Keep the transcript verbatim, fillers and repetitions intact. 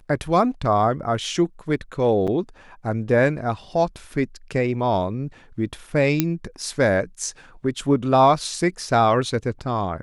At one time I shook with cold, and then a hot fit came on with faint sweats, which would last six hours at a time.